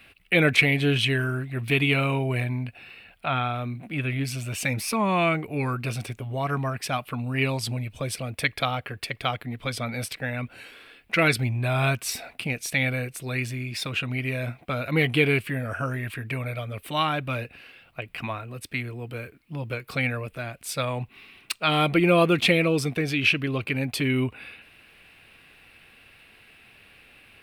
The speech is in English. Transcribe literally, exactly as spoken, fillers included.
interchanges your your video and um, either uses the same song or doesn't take the watermarks out from Reels when you place it on TikTok, or TikTok when you place it on Instagram. It drives me nuts. Can't stand it. It's lazy social media. But I mean, I get it if you're in a hurry, if you're doing it on the fly, but like, come on, let's be a little bit, a little bit cleaner with that. So, uh, but you know, other channels and things that you should be looking into.